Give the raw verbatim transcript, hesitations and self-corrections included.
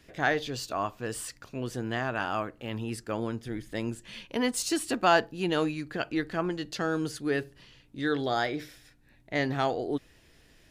psychiatrist office, closing that out, and he's going through things. And it's just about, you know, you, you're coming to terms with your life and how old